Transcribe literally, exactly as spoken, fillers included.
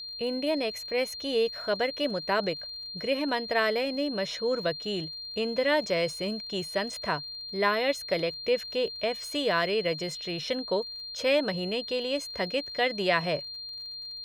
Indian express की एक खबर के मुताबिक, गृह मंत्रालय ने मशहूर वकील, इंदिरा जयसिंह की संस्था, लायर्स कलेक्टिव के F C R A registration को छह महीने के लिए स्थगित कर दिया है.